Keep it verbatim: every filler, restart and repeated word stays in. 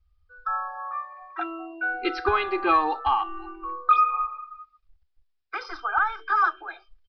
It's going to go up. This is what I've come up with.